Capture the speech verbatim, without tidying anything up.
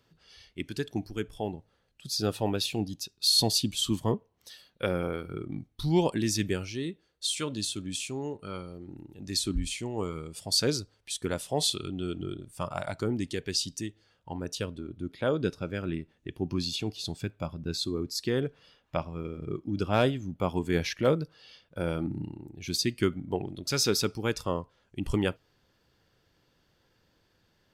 Et peut-être qu'on pourrait prendre toutes ces informations dites sensibles souverains euh, pour les héberger sur des solutions, euh, des solutions euh, françaises, puisque la France ne, ne, a, a quand même des capacités en matière de, de cloud à travers les, les propositions qui sont faites par Dassault Outscale, par euh, OuDrive ou par O V H Cloud. Euh, je sais que bon, donc ça, ça, ça pourrait être un, une première.